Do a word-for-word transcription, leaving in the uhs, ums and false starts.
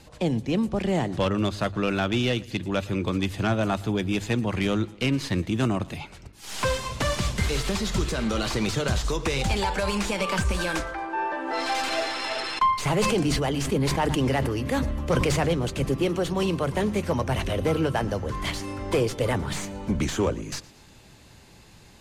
en tiempo real. Por un obstáculo en la vía y circulación condicionada en la C V diez en Borriol en sentido norte. Estás escuchando las emisoras COPE en la provincia de Castellón. ¿Sabes que en Visualis tienes parking gratuito? Porque sabemos que tu tiempo es muy importante como para perderlo dando vueltas. Te esperamos. Visualis.